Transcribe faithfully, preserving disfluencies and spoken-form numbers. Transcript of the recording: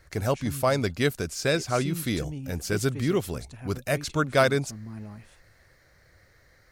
can help you find the gift that says how you feel and says it beautifully with expert guidance